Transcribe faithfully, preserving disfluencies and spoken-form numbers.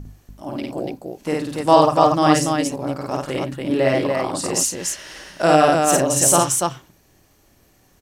on niinku, niinku tietyt valkkaat naiset, naiset niin kuin Katrin Millet, joka on siis öö, sellaisessa